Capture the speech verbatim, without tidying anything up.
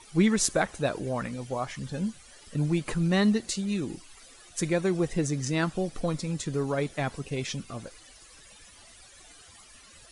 We respect that warning of Washington, and we commend it to you, together with his example pointing to the right application of it.